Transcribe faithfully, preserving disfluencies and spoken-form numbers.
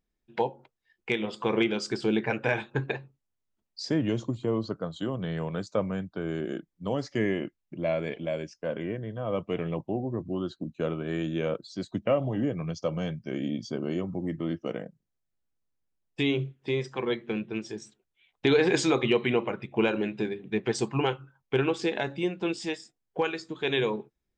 pop que los corridos que suele cantar. Sí, yo he escuchado esa canción y honestamente no es que la, de, la descargué ni nada, pero en lo poco que pude escuchar de ella, se escuchaba muy bien, honestamente, y se veía un poquito diferente. Sí, sí, es correcto. Entonces, digo, eso es lo que yo opino particularmente de, de Peso Pluma. Pero no sé, a ti entonces, ¿cuál es tu género?